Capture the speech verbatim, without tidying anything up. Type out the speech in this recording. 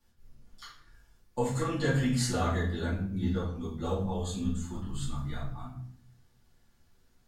Aufgrund der Kriegslage gelangten jedoch nur Blaupausen und Fotos nach Japan.